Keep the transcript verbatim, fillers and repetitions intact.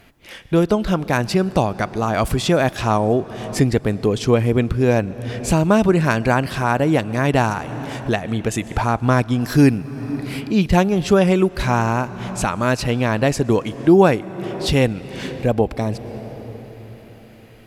โดยต้องทำการเชื่อมต่อกับ ไลน์ Official Account ซึ่งจะเป็นตัวช่วยให้เพื่อนๆสามารถบริหารร้านค้าได้อย่างง่ายดายและมีประสิทธิภาพมากยิ่งขึ้นอีกทั้งยังช่วยให้ลูกค้าสามารถใช้งานได้สะดวกอีกด้วยเช่นระบบการ